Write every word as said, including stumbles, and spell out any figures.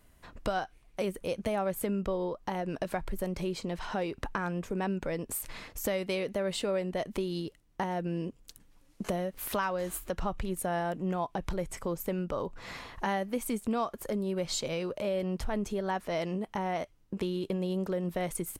but is it, they are a symbol um, of representation of hope and remembrance. So they're, they're assuring that the um, the flowers, the poppies, are not a political symbol. Uh, this is not a new issue. In twenty eleven, uh, the in the England versus